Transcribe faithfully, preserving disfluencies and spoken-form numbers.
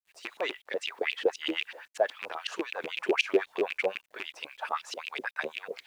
机会该机会涉及在倡导数位的民主示威活动中对警察行为的担忧。